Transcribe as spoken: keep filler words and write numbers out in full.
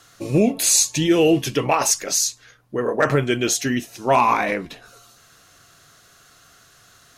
Woot Steel to Damascus, where a weapons industry thrived.